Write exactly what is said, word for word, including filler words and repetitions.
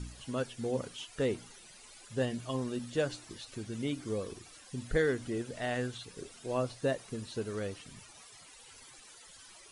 There's much more at stake than only justice to the Negro, imperative as was that consideration.